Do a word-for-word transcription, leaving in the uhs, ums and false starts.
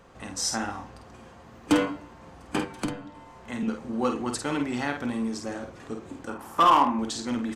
and sound. And what, what's going to be happening is that the, the thumb, which is going to be